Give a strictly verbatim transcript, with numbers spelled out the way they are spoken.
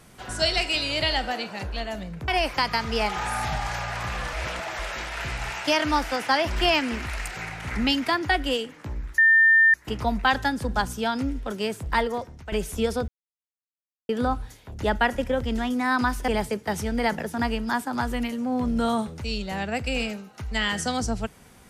Soy la que lidera la pareja, claramente. Pareja también. Qué hermoso. ¿Sabés qué? Me encanta que, que compartan su pasión, porque es algo precioso decirlo. Y aparte creo que no hay nada más que la aceptación de la persona que más amas en el mundo. Sí, la verdad que, nada, somos